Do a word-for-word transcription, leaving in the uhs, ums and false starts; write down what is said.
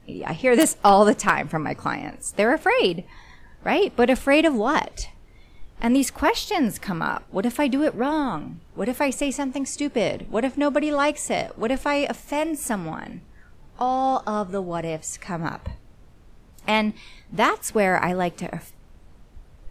I hear this all the time from my clients. They're afraid, right? But afraid of what? And these questions come up. What if I do it wrong? What if I say something stupid? What if nobody likes it? What if I offend someone? All of the what ifs come up. And that's where I like to